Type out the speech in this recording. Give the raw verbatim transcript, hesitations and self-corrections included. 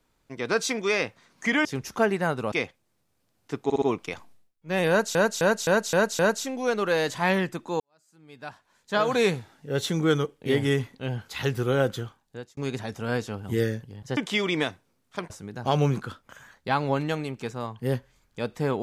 여자친구의 귀를 지금 축하할 일이 하나 들어왔게 듣고 올게요. 네, 여자, 여자, 여자, 여자, 여자, 여자친구의 노래 잘 듣고 왔습니다. 자, 우리 여자친구의 노, 예, 얘기 예. 잘 들어야죠. 여자친구 얘기 잘 들어야죠. 형. 예. 예. 자, 기울이면 참 맞습니다. 아, 뭡니까? 양원령님께서 예. 여태